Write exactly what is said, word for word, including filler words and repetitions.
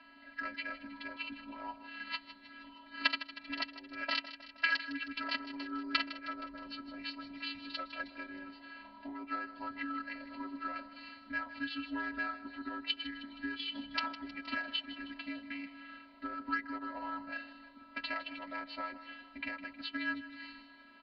Drug testing tests as well. You know, that batteries we talked about earlier, about how that mounts up nicely, and you see just how tight that is. Four-wheel drive plunger and four-wheel drive. Now, this is where I'm at with regards to this not being attached, because it can't be. The brake lever arm attaches on that side. You can't make the span.